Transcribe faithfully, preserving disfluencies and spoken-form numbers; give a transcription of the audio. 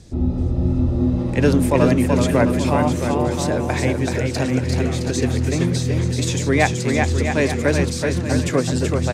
It doesn't follow any prescribed path or set of behaviours that are telling you to do specific things. It's just reacting to the player's presence and the choices that the player